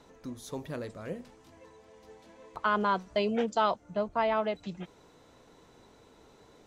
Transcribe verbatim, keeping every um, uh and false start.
သူဆုံးဖြတ်လိုက်ပါတယ်အာနာသိမ်းမှုကြောင့်ဒုက္ခရောက်တဲ့ပြည်သူ